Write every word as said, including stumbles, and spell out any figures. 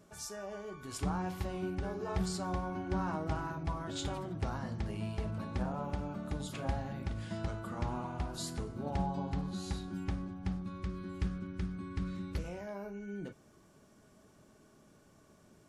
Said this life ain't no love song, while I marched on blindly and my knuckles dragged across the walls. And